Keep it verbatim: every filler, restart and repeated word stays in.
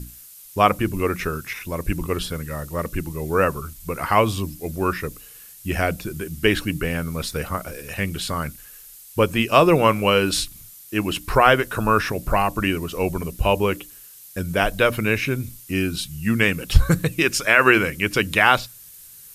A lot of people go to church. A lot of people go to synagogue. A lot of people go wherever. But houses of, of worship, you had to basically ban unless they hanged a sign. But the other one was it was private commercial property that was open to the public, and that definition is you name it. It's everything. It's a gas